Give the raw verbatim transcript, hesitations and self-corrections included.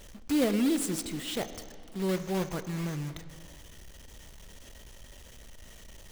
"Dear Missus Touchette," Lord Warburton murmured.